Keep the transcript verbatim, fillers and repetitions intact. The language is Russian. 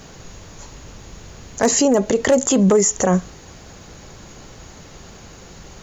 афина прекрати быстро